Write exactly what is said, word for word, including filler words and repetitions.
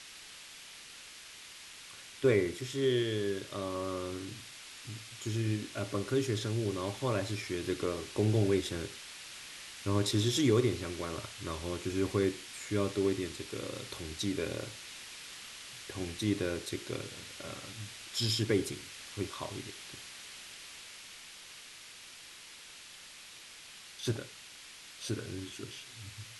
对，就是呃，就是呃，本科是学生物，然后后来是学这个公共卫生，然后其实是有点相关了，然后就是会需要多一点这个统计的统计的这个呃知识背景会好一点。是的，是的，那是硕士。